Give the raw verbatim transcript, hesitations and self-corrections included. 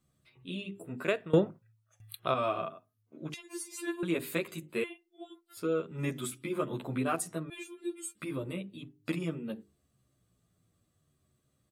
И конкретно а, учените са изследвали ефектите от недоспиване, от комбинацията между недоспиване и прием на